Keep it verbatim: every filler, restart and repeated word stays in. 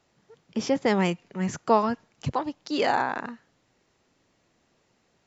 it's just that my my score cannot make it ah